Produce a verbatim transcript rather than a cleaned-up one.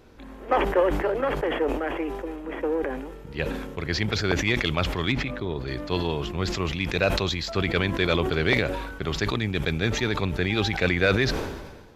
No, no, no estoy así muy segura, ¿no? Ya, porque siempre se decía que el más prolífico de todos nuestros literatos históricamente era Lope de Vega, pero usted, con independencia de contenidos y calidades,